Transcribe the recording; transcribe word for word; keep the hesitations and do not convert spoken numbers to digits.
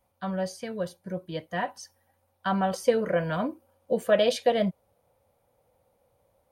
amb les seues propietats, amb el seu renom, ofereix garanties.